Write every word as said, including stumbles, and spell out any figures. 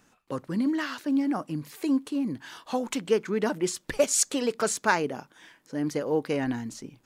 But when him laughing, you know, him thinking how to get rid of this pesky little spider. So him say, okay, Anansi,